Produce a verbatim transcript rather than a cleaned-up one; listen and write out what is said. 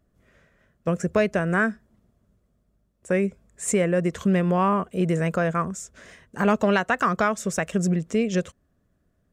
Donc, c'est pas étonnant, tu sais, si elle a des trous de mémoire et des incohérences. Alors qu'on l'attaque encore sur sa crédibilité, je trouve.